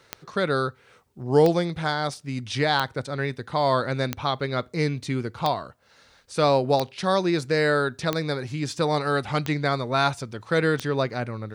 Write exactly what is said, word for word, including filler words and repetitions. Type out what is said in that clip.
critter rolling past the jack that's underneath the car and then popping up into the car. So while Charlie is there telling them that he's still on Earth hunting down the last of the critters, you're like, I don't understand.